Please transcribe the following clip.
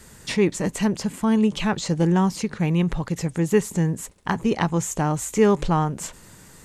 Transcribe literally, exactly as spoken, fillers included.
Troops attempt to finally capture the last Ukrainian pocket of resistance at the Azovstal steel plant.